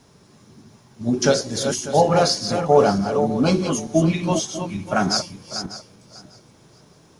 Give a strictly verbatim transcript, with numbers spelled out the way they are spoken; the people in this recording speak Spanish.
Muchas de sus obras decoran monumentos públicos en Francia.